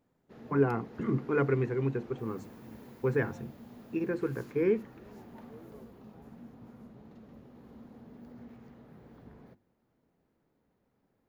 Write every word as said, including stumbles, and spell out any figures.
con la, con la premisa que muchas personas pues se hacen. Y resulta que